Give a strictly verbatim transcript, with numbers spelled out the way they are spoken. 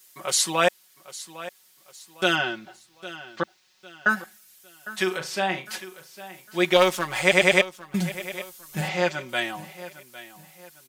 a slave, a slave, a slave, son, son, to a saint. We go from heaven to heaven bound.